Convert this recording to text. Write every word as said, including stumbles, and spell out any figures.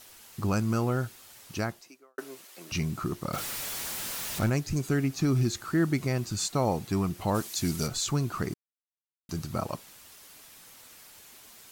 Glenn Miller, Jack Teagarden, and Gene Krupa. By nineteen thirty-two, his career began to stall due in part to the swing craze that developed.